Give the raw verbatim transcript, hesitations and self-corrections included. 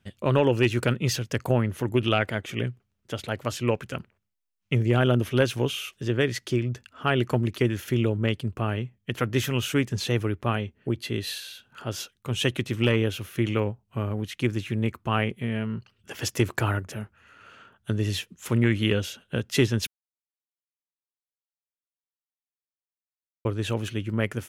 On all of these, you can insert a coin for good luck, actually, just like Vasilopita. In the island of Lesvos, there's a very skilled, highly complicated philo making pie, a traditional sweet and savory pie, which is has consecutive layers of philo, uh, which give the unique pie um, the festive character. And this is for New Year's. Uh, cheese and For this, obviously, you make the